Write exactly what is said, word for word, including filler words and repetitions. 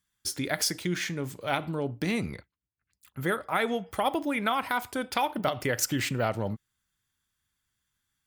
the execution of Admiral Byng. Very, I will probably not have to talk about the execution of Admiral